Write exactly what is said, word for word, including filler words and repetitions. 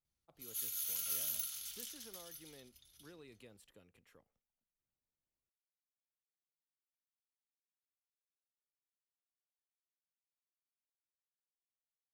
You at this point. Oh, yeah. This is an argument really against gun control.